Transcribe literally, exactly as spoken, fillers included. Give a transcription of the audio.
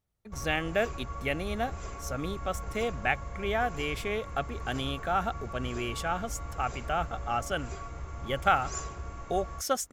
Alexander इत्यनेन समीपस्थे बैक्ट्रियादेशे अपि अनेकाः उपनिवेशाः स्थापिताः आसन्, यथा ओक्सस्